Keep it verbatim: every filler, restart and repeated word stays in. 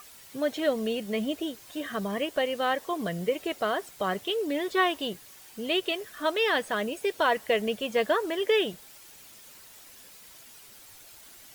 मुझे उम्मीद नहीं थी कि हमारे परिवार को मंदिर के पास पार्किंग मिल जाएगी, लेकिन हमें आसानी से पार्क करने की जगह मिल गई।